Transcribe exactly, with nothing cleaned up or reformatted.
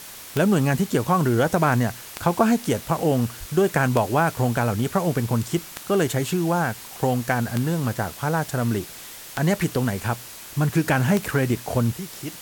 แล้วหน่วยงานที่เกี่ยวข้องหรือรัฐบาลเนี่ยเขาก็ให้เกียรติพระองค์ด้วยการบอกว่าโครงการเหล่านี้พระองค์เป็นคนคิดก็เลยใช้ชื่อว่าโครงการอันเนื่องมาจากพระราชดำริอันนี้ผิดตรงไหนครับมันคือการให้เครดิตคนที่คิด